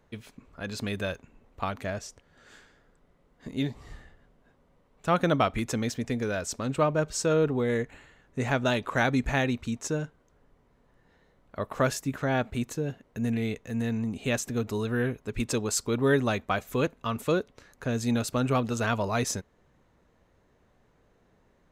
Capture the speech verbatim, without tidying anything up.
If I just made that podcast. You, talking about pizza makes me think of that SpongeBob episode where they have like Krabby Patty pizza or Krusty Krab pizza, and then he and then he has to go deliver the pizza with Squidward like by foot on foot because you know SpongeBob doesn't have a license.